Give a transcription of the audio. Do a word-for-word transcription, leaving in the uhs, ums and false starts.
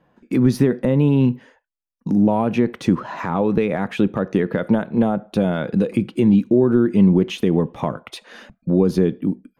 Was there any logic to how they actually parked the aircraft? Not not uh, the, in the order in which they were parked. Was it